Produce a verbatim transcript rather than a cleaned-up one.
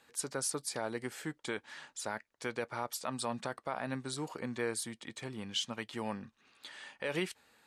das soziale Gefügte, sagte der Papst am Sonntag bei einem Besuch in der süditalienischen Region. Er rief